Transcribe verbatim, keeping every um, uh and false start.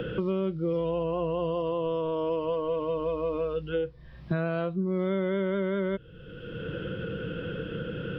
of God, have mercy.